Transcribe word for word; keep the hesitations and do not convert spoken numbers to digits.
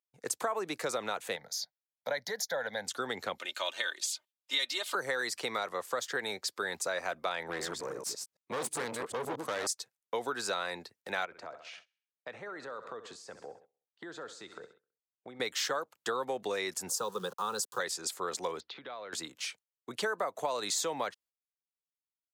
It's probably because I'm not famous. But I did start a men's grooming company called Harry's. The idea for Harry's came out of a frustrating experience I had buying razor blades. Most brands are overpriced, overdesigned, and out of touch. At Harry's, our approach is simple. Here's our secret. We make sharp, durable blades and sell them at honest prices for as low as two dollars each. We care about quality so much